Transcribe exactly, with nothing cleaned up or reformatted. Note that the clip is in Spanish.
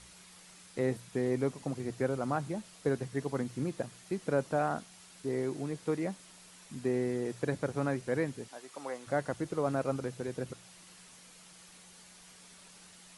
Este, luego como que se pierde la magia, pero te explico por encimita, ¿sí? Trata de una historia de tres personas diferentes, así como que en cada capítulo va narrando la historia de tres personas.